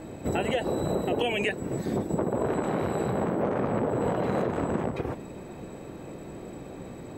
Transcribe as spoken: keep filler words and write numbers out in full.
Hadi gel. Abdurrahman gel.